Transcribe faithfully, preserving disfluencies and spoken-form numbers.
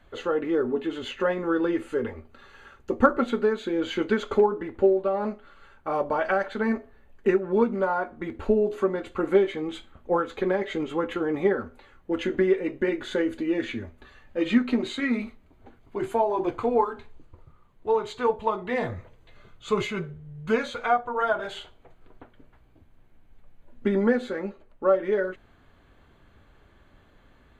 this right here, which is a strain relief fitting. The purpose of this is, should this cord be pulled on uh, by accident, it would not be pulled from its provisions or its connections, which are in here, which would be a big safety issue. As you can see, if we follow the cord, well, it's still plugged in. So should this apparatus be missing right here,